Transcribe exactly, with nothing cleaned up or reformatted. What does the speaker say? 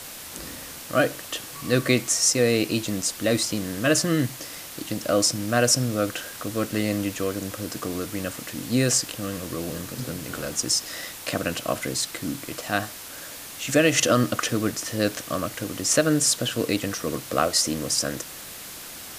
Right, locate C I A agents Blaustein and Madison. Agent Elson Madison worked covertly in the Georgian political arena for two years, securing a role in President Nikolai's cabinet after his coup d'etat. She vanished on October the third. On October the seventh, Special Agent Robert Blaustein was sent